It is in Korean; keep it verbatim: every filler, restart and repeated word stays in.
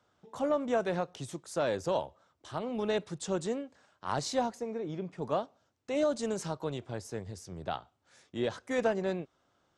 컬럼비아 대학 기숙사에서 방문에 붙여진 아시아 학생들의 이름표가 떼어지는 사건이 발생했습니다. 이 학교에 다니는